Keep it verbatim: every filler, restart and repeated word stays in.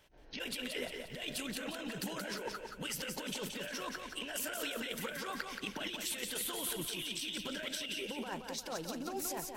Тетя Галя, дайте ультраманго творожок. Быстро кончил пирожок и насрал я, блядь, в рожок. И полить все это соусом чили-чили подрочили. Буба, ты что, ебнулся?